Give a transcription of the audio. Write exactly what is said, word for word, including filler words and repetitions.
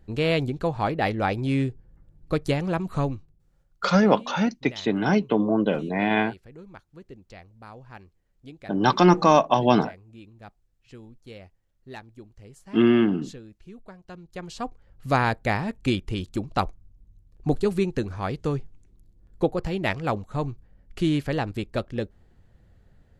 nghe những câu hỏi đại loại như có chán lắm không? 彼は帰ってきてないと思うんだよね。なかなか合わない。うん。 và cả kỳ thị chủng tộc. Một giáo viên từng hỏi tôi, cô có thấy nản lòng không khi phải làm việc cật lực